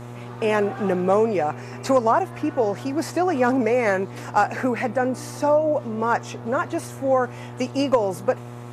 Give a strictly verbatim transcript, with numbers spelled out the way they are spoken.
and pneumonia. To a lot of people, he was still a young man uh, who had done so much, not just for the Eagles, but